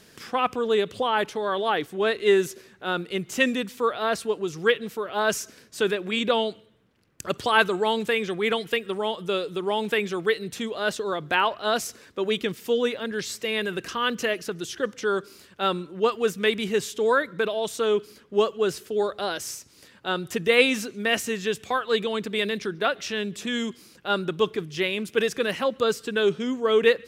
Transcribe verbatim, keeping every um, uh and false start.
properly apply to our life, what is um, intended for us, what was written for us, so that we don't apply the wrong things, or we don't think the wrong, the, the wrong things are written to us or about us, but we can fully understand in the context of the Scripture um, what was maybe historic, but also what was for us. Um, today's message is partly going to be an introduction to um, the book of James, but it's going to help us to know who wrote it,